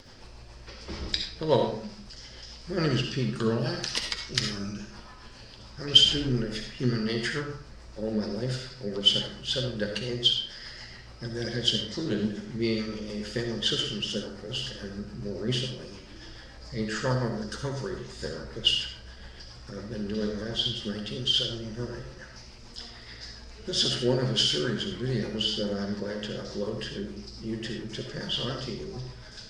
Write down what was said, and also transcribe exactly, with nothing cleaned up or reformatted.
Hello, my name is Pete Gerlach, and I'm a student of human nature all my life, over seven, seven decades, and that has included being a family systems therapist and, more recently, a trauma recovery therapist. I've been doing that since nineteen seventy-nine. This is one of a series of videos that I'm glad to upload to YouTube to pass on to you